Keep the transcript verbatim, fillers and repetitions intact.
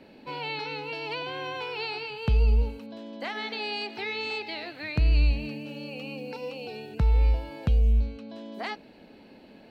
seventy-three degrees.